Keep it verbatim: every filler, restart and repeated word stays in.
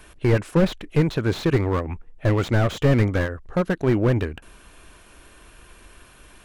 He had frisked into the sitting room, and was now standing there, perfectly winded.